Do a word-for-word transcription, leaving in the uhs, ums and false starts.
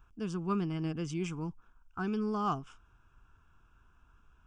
There's a woman in it as usual. I'm in love.